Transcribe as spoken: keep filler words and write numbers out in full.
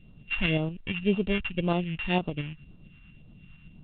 trail is visible to the modern traveler.